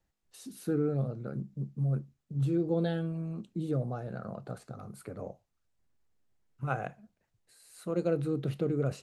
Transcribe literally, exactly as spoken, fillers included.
すするのはだもうじゅうごねん以上前なのは確かなんですけど、はい。それからずっと一人暮らし